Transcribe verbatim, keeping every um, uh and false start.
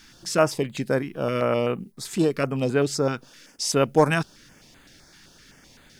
Succes, felicitări, fie ca Dumnezeu să, să pornească